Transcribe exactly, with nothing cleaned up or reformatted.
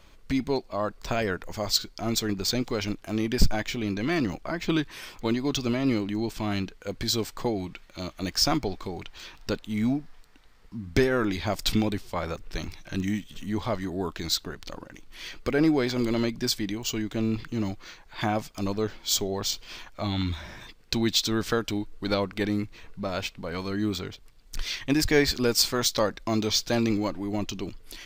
people are tired of ask, answering the same question, and it is actually in the manual. Actually, when you go to the manual, you will find a piece of code, uh, an example code, that you barely have to modify that thing, and you you have your working script already. But anyways, I'm gonna make this video so you can, you know, have another source um, to which to refer to without getting bashed by other users. In this case, let's first start understanding what we want to do.